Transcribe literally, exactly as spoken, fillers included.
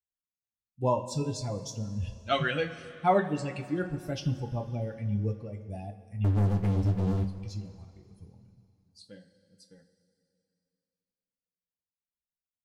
Well, so does Howard Stern. Oh, really? Howard was like, if you're a professional football player and you look like that and you wear like a woman, it's because you don't want to be with a woman. That's fair. That's fair.